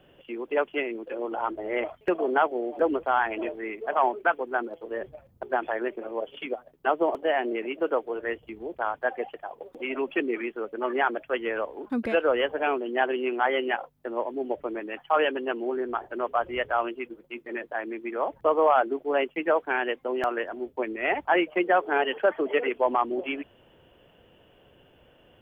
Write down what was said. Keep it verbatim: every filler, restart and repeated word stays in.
ဒီကိုတယောက်ချင်းကိုကျွန်တော်လာမယ်သူ့ကိုနောက်ကိုလုံးမစားရင်လည်းအကောင်တက်ကိုတက်မယ်ဆိုတဲ့အတန်ဖိုင်လေးကျွန်တော်တို့ရှိပါတယ်နောက်ဆုံးအသက်အန္တရာယ်တော်တော်ကိုလည်းရှိဘူးဒါတက်ခဲ့ဖြစ်တာပေါ့ဒီလိုဖြစ်နေပြီဆိုတော့ကျွန်တော်ညမထွက်ရတော့ဘူးတော်တော်ရဲစခန်းကိုလည်းညတွင်ငါးရက်ညကျွန်တော်အမှုမဖွင့်မယ်နဲ့၆ရက်မိနစ်မိုးလင်းမှကျွန်တော်ပါတီရဲ့တာဝန်ရှိသူကြီးကနေတိုင်ပြီးတော့စောစောကလူကိုယ်တိုင်ချိန်ချောက်ခံရတဲ့၃ယောက်လည်းအမှုဖွင့်တယ်အဲဒီချိန်ချောက်ခံရတဲ့ထွက်ဆိုချက်တွေပေါ်မှာမူတည်